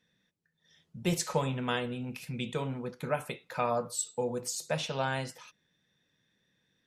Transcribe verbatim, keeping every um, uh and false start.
Bitcoin mining can be done with graphic cards or with specialized